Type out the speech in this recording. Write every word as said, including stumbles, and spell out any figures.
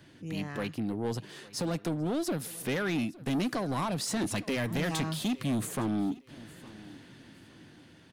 be yeah. breaking the rules. So, like, the rules are very, they make a lot of sense. Like, they are there yeah. to keep you from